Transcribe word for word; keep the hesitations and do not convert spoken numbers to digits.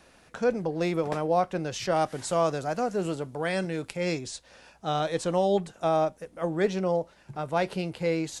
Couldn't believe it when I walked in the shop and saw this. I thought this was a brand new case. Uh, it's an old, uh, original uh, Viking case.